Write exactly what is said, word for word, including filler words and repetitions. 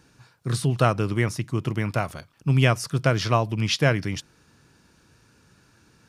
resultado da doença que o atormentava. Nomeado secretário-geral do Ministério da